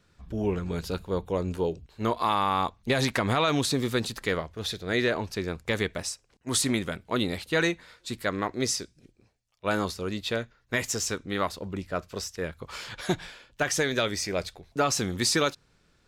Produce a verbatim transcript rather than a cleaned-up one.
půl nebo něco takového kolem dvou. No a já říkám, hele, musím vyvenčit Keva, prostě to nejde, on chce jít ven, Kev je pes, musím jít ven. Oni nechtěli, říkám, my si, lenost rodiče, nechce se mi vás oblíkat prostě jako. Tak jsem jim dal vysílačku. Dal jsem jim vysílačku.